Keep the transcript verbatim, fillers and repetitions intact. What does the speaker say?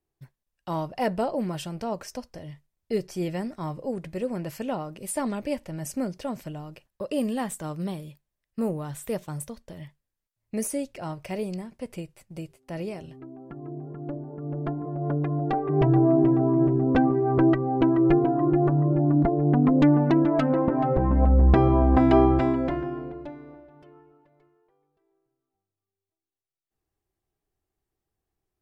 av Ebba Omarsson Dagsdotter, utgiven av Ordberoende förlag i samarbete med Smultron förlag och inläst av mig, Moa Stefansdotter. Musik av Carina Petit Dit Dariel.